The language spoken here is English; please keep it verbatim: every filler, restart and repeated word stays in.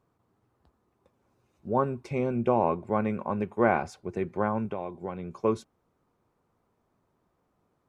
One tan dog running on the grass with a brown dog running close